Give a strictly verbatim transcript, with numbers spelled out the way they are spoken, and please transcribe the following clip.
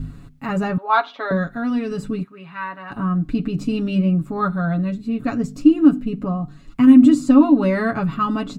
as I've watched her earlier this week, we had a um, P P T meeting for her, and there's, you've got this team of people, and I'm just so aware of how much